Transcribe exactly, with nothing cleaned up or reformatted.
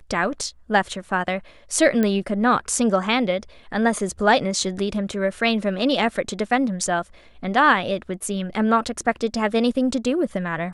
Doubt? Laughed her father. Certainly you could not, single-handed, unless his politeness should lead him to refrain from any effort to defend himself, and I, it would seem, am not expected to have anything to do with the matter.